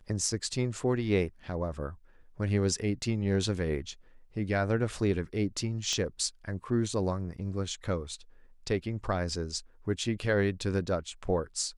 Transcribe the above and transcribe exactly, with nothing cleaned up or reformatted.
In sixteen forty-eight, however, when he was eighteen years of age, he gathered a fleet of eighteen ships and cruised along the English coast, taking prizes which he carried to the Dutch ports.